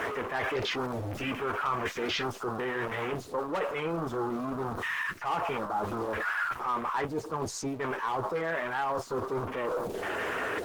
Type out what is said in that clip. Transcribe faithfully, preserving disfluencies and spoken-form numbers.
that that gets you in deeper conversations for bigger names. But what names are we even talking about here? Um, I just don't see them out there, and I also think that